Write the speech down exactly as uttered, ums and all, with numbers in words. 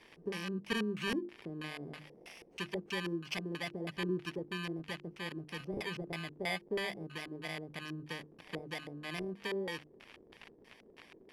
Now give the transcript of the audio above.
utilizzano situazioni diciamo legate alla politica, quindi è una piattaforma che già è usata da Peppe e abbiamo veramente Cesar Benvenuto